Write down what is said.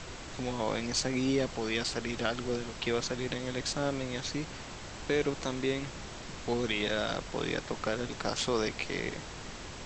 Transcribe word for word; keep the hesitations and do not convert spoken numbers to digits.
como en esa guía podía salir algo de lo que iba a salir en el examen y así, pero también podría, podía tocar el caso de que